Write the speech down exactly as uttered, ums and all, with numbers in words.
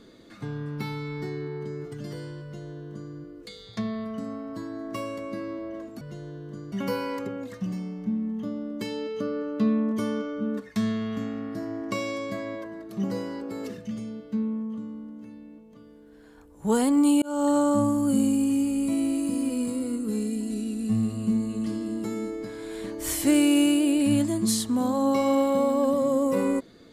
When you're weary, feeling small.